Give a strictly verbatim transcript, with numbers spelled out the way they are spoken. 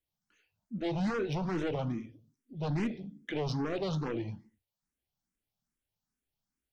De dia juga Jeroni, de nit cresolades d'oli.